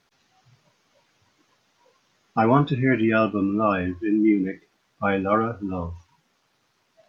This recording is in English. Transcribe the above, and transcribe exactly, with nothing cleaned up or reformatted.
I want to hear the album live in Munich by Laura Love.